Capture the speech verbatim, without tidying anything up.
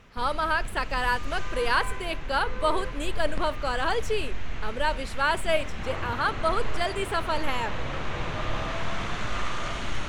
हम अहाँक सकारात्मक प्रयास देखि कऽ बहुत नीक अनुभव कऽ रहल छी। हमरा विश्वास अछि जे अहाँ बहुत जल्दी सफल होयब।